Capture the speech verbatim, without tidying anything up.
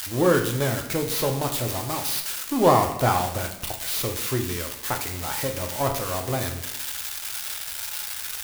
Words ne'er killed so much as a mouse. Who art thou that talkest so freely of cracking the head of Arthur a Bland?